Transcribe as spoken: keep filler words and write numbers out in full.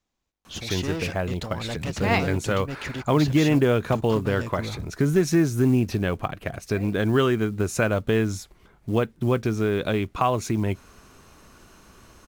questions if they had any questions. And, and so I want to get into a couple of their questions, because this is the Need to Know podcast. And, and really the, the setup is, what, what does a, a policy make